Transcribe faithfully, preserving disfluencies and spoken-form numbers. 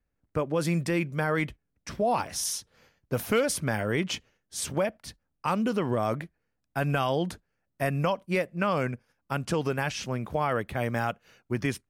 but was indeed married twice. The first marriage swept under the rug, annulled, and not yet known until the National Enquirer came out with this